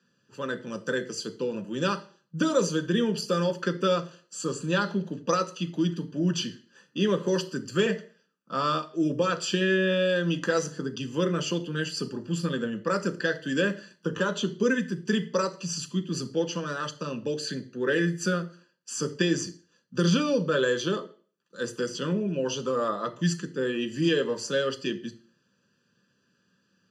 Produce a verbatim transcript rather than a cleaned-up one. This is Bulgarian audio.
хването на Трета световна война, да разведрим обстановката с няколко пратки, които получих. Имах още две, а, обаче ми казаха да ги върна, защото нещо са пропуснали да ми пратят, както и да е. Така че първите три пратки, с които започваме нашата анбоксинг поредица, са тези. Държа да отбележа, естествено, може да, ако искате и вие в следващия епизод,